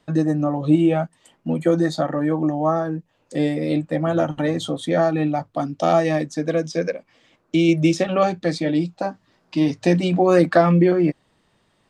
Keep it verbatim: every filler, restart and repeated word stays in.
de tecnología, mucho desarrollo global, eh, el tema de las redes sociales, las pantallas, etcétera, etcétera. Y dicen los especialistas que este tipo de cambios y